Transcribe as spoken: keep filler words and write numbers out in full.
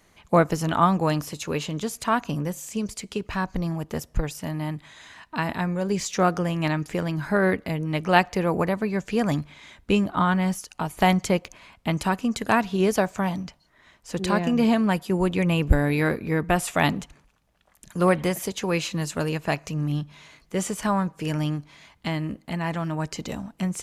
or if it's an ongoing situation, just talking. This seems to keep happening with this person, and I, I'm really struggling, and I'm feeling hurt and neglected, or whatever you're feeling. Being honest, authentic, and talking to God. He is our friend. So talking yeah. to him like you would your neighbor, your your best friend. Lord, this situation is really affecting me. This is how I'm feeling, and, and I don't know what to do. And